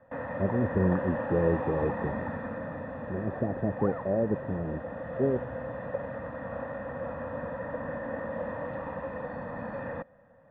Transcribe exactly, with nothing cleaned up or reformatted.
Everything is very, very good. Non-stop hustle all the time. Work.